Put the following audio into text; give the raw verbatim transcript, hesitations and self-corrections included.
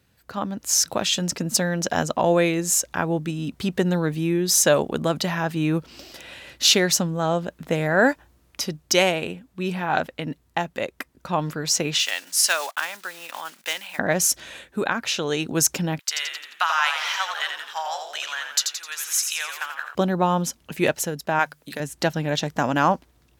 comments, questions, concerns. As always, I will be peeping the reviews, so would love to have you share some love there. Today, we have an epic conversation. So I am bringing on Ben Harris, who actually was connected by Helen Hall Leland, who is the C E O founder of Blender Bombs, a few episodes back. You guys definitely got to check that one out.